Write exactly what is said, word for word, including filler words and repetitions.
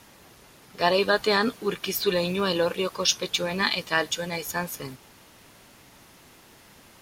Garai batean Urkizu leinua Elorrioko ospetsuena eta ahaltsuena izan zen.